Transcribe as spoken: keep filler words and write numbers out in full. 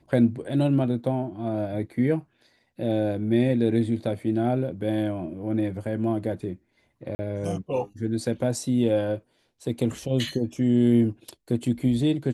prennent énormément de temps à, à cuire, euh, mais le résultat final, ben, on, on est vraiment gâté. Euh, D'accord. je ne sais pas si euh, c'est quelque chose que tu, que tu cuisines, que